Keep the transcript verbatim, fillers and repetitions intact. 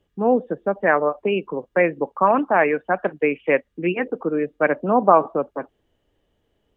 Mūsu sociālo tīklu Facebook kontā jūs atradīsiet vietu, kuru jūs varat nobalsot par